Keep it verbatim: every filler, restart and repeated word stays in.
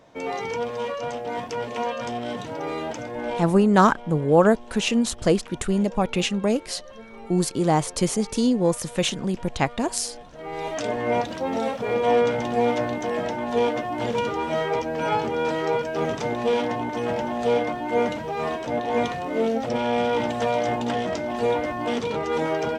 Have we not the water cushions placed between the partition breaks, whose elasticity will sufficiently protect us?